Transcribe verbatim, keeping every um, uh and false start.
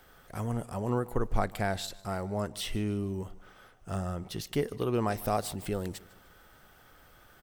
I want to I want to record a podcast. I want to um, just get a little bit of my thoughts and feelings